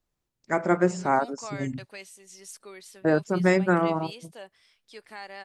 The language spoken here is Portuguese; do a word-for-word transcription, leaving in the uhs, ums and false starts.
Eu não atravessado, assim. concordo com esses discursos, viu? Eu Eu fiz também uma não. entrevista que o cara